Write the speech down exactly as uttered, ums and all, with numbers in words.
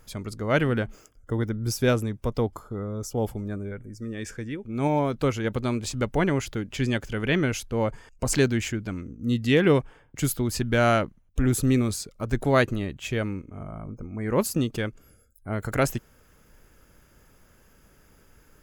всем разговаривали. Какой-то бессвязный поток э, слов у меня, наверное, из меня исходил. Но тоже я потом для себя понял, что через некоторое время, что последующую там неделю чувствовал себя плюс-минус адекватнее, чем э, там, мои родственники. Э, как раз-таки